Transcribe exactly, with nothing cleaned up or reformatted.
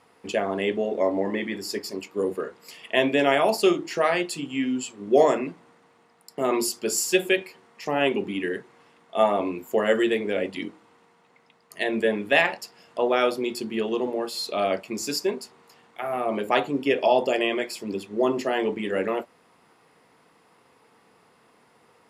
inch Allen Able, um, or maybe the six inch Grover. And then I also try to use one um, specific triangle beater um, for everything that I do. And then that allows me to be a little more uh, consistent. Um, if I can get all dynamics from this one triangle beater, I don't have